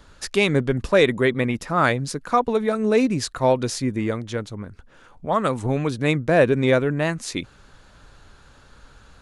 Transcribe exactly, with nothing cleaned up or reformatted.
This game had been played a great many times. A couple of young ladies called to see the young gentleman, one of whom was named Bed and the other Nancy.